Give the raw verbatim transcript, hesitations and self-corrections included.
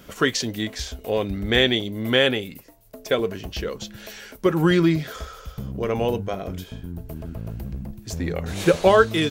freaks and geeks on many, many television shows. But really, what I'm all about is the art. The art is